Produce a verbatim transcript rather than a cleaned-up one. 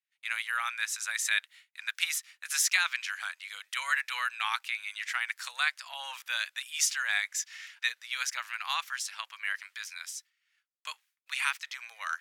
You know, you're on this, as I said in the piece, it's a scavenger hunt. You go door to door knocking, and you're trying to collect all of the, the Easter eggs that the U S government offers to help American business. But we have to do more.